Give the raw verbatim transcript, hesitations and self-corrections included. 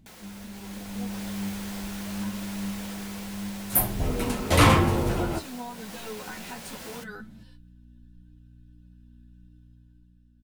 Not too long ago, I had to order